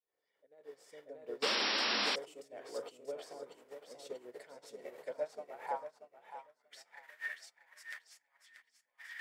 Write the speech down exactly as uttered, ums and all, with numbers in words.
And that is send them direct to social networking website and share your content, because that's on the house.